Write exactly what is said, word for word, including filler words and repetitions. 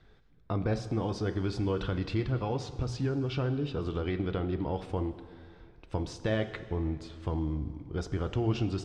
am besten aus einer gewissen Neutralität heraus passieren wahrscheinlich. Also da reden wir dann eben auch von, vom Stack und vom respiratorischen System.